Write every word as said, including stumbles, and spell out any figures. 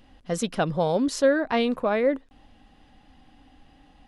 "Has he come home, sir?" I inquired.